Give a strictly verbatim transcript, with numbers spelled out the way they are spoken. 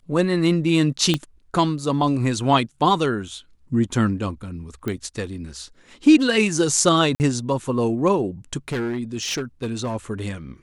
when an Indian chief comes among his white fathers," returned Duncan with great steadiness, "he lays aside his buffalo robe to carry the shirt that is offered him.